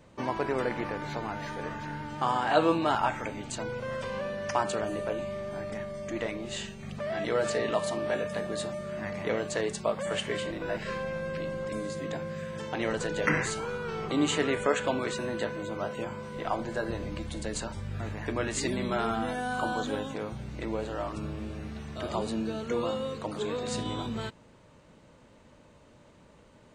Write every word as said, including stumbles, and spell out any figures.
म कतिवटा गीतहरू समावेश गरिन्छ? एल्बममा आठवटा गीत छन्, पाँचवटा नेपाली, दुईटा इङ्ग्लिस, अनि एउटा चाहिँ लभ सङ ब्यालेड टाइपको छ, एउटा चाहिँ it's about frustration in life, English दुईटा, अनि एउटा चाहिँ जापानिज छ। इनिसियली फर्स्ट कम्पोजिसन चाहिँ जापानिजमा भएको थियो, यो आउँदै जाँदै हेर्ने गीत जुन चाहिँ छ त्यो मैले सिडनीमा कम्पोज गरेको थियो। It was around two thousand टूमा compose गरेको थियो सिडनीमा।